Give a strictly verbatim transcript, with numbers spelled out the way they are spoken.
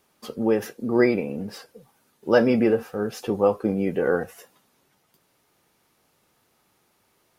With greetings, let me be the first to welcome you to Earth.